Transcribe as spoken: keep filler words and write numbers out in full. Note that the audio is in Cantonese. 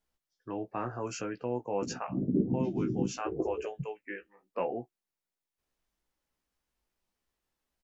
老闆口水多過茶，開會冇三個鐘都遠唔到